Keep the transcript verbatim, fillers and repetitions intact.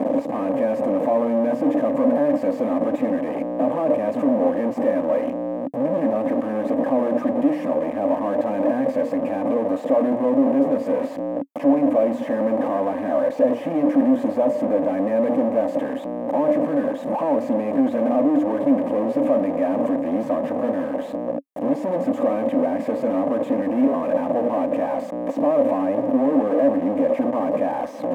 This podcast and the following message come from Access and Opportunity, a podcast from Morgan Stanley. Women and entrepreneurs of color traditionally have a hard time accessing capital to start and grow their businesses. Join Vice Chairman Carla Harris as she introduces us to the dynamic investors, entrepreneurs, policymakers, and others working to close the funding gap for these entrepreneurs. Listen and subscribe to Access and Opportunity on Apple Podcasts, Spotify, or wherever you get your podcasts.